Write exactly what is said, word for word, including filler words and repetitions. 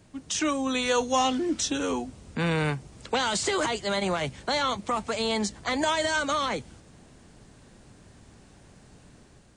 Truly a one, too. Hmm. Well, I still hate them anyway. They aren't proper Ians, and neither am I.